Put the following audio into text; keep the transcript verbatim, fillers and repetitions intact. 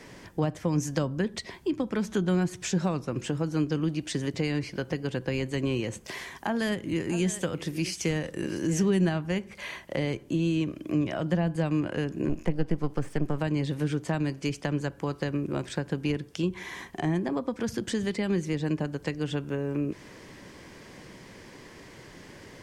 łatwą zdobycz i po prostu do nas przychodzą. Przychodzą do ludzi, przyzwyczajają się do tego, że to jedzenie jest. Ale jest to oczywiście zły nawyk i odradzam tego typu postępowanie, że wyrzucamy gdzieś tam za płotem na przykład obierki, no bo po prostu przyzwyczajamy zwierzęta do tego, żeby